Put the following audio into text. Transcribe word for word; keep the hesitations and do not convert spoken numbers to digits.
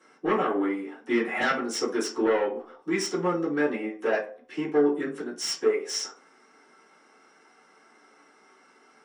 What are we, the inhabitants of this globe, least among the many that people infinite space?